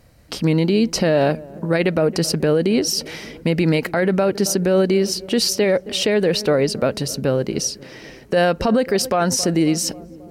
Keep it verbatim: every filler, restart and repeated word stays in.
community to write about disabilities, maybe make art about disabilities, just share, share their stories about disabilities. The public response to these